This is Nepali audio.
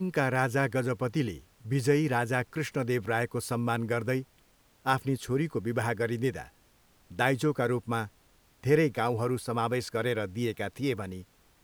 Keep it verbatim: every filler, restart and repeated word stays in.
का राजा गजपतिले विजयी राजा कृष्णदेव रायको सम्मान गर्दै आफ्नी छोरीको विवाह गरिदिँदा दाइजोका रूपमा धेरै गाउँहरू समावेश गरेर दिएका थिए भनी